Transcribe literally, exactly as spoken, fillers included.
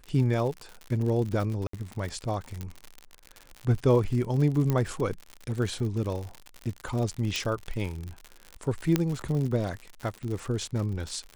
He knelt and rolled down the leg of my stocking, but though he only moved my foot ever so little, it caused me sharp pain, for feeling was coming back after the first numbness